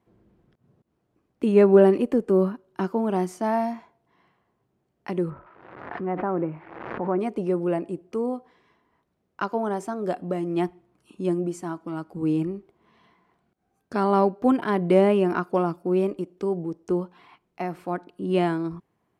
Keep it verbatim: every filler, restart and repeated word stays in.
Tiga bulan itu tuh aku ngerasa, aduh gak tahu deh. Pokoknya tiga bulan itu aku ngerasa gak banyak yang bisa aku lakuin. Kalaupun ada yang aku lakuin itu butuh effort yang